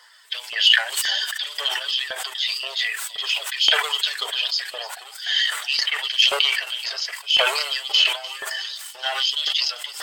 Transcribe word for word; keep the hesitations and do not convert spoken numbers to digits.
do mieszkań. Problem leży jakby gdzie indziej. Otóż od pierwszego lutego bieżącego roku miejskie wodociągi i kanalizacja w Kościoły nie otrzymały należności za to,